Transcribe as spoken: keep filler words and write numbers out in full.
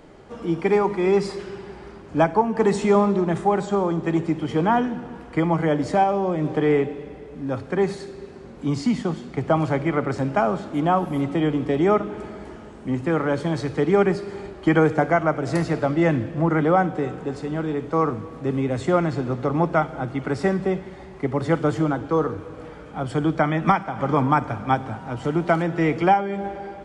Y creo que es la concreción de un esfuerzo interinstitucional que hemos realizado entre los tres incisos que estamos aquí representados, I N A U, Ministerio del Interior, Ministerio de Relaciones Exteriores. Quiero destacar la presencia también muy relevante del señor director de Migraciones, el doctor Mota, aquí presente, que por cierto ha sido un actor absolutamente, Mata, perdón, Mata, Mata, absolutamente clave